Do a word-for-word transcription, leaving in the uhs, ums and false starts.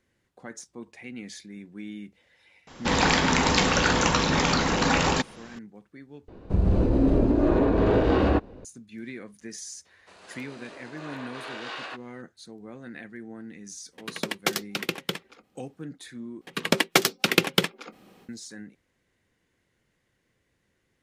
quite spontaneously we and what we will. That's the beauty of this trio, that everyone knows the repertoire so well, and everyone is also very open to and